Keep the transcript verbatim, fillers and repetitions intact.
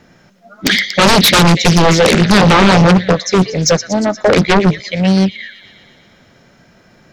Abicaye bitegereza ibihangano muri politiki nza kubona ko igihugu gikeneye